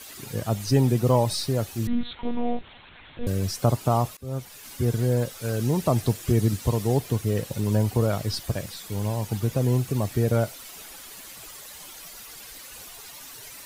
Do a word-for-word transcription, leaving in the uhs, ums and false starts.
eh, aziende grosse acquisiscono eh, start-up per, eh, non tanto per il prodotto che non è ancora espresso, no? completamente, ma per